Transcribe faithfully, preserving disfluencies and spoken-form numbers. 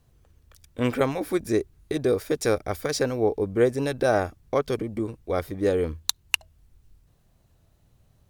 Nkramofo dze Eid al-Fitr afahyɛ no wɔ obrɛdze no da a ɔtɔ do du wɔ afe biara mu.